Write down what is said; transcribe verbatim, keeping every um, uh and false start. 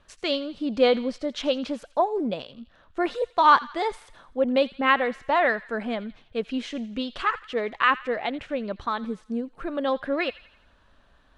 thing he did was to change his own name, for he thought this would make matters better for him if he should be captured after entering upon his new criminal career.